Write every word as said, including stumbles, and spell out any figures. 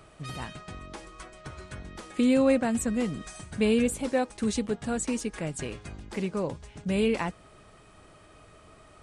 브이오에이 방송은 매일 새벽 두 시부터 세 시까지 그리고 매일 아침